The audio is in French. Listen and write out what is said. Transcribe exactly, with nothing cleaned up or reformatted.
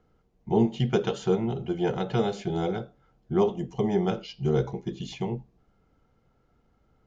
Monty Patterson devient international lors du premier match de la compétition.